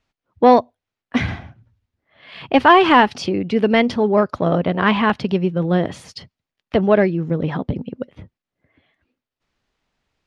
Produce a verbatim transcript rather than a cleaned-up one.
Well, if I have to do the mental workload and I have to give you the list, then what are you really helping me with?